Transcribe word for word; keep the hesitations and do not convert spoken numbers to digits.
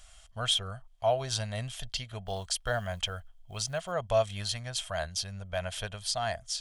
Mercer, always an indefatigable experimenter, was never above using his friends in the benefit of science.